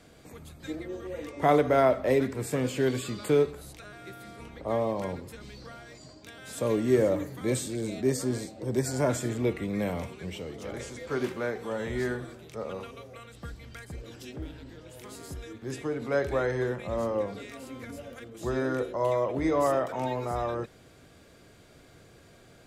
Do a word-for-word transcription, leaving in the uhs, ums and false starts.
Probably about eighty percent sure that she took. Um, so yeah, this is this is this is how she's looking now. Let me show you guys. This is Pretty Black right here. Uh oh. This Pretty Black right here. Um, we're uh we are on our